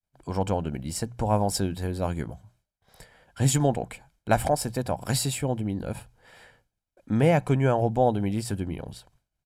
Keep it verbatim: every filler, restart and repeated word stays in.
aujourd'hui en deux mille dix-sept, pour avancer de tels arguments. Résumons donc. La France était en récession en deux mille neuf, mais a connu un rebond en deux mille dix et deux mille onze.